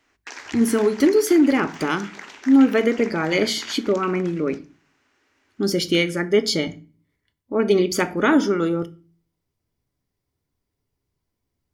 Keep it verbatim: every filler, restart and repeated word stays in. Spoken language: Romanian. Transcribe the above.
Însă, uitându-se în dreapta, nu-l vede pe Galeș și pe oamenii lui. Nu se știe exact de ce. Ori din lipsa curajului, ori